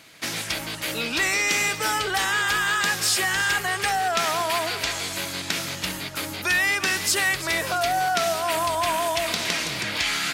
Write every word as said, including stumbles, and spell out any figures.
Leave the light shining on, baby, take me home.